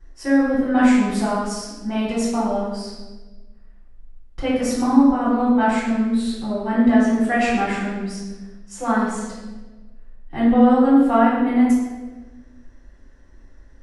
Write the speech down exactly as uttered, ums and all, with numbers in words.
Serve with a mushroom sauce made as follows. Take a small bottle of mushrooms or one dozen fresh mushrooms, sliced, and boil them five minutes